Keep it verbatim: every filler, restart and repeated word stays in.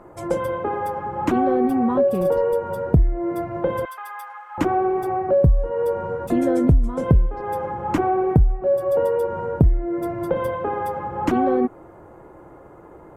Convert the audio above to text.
E-learning market. E-learning market. E-learning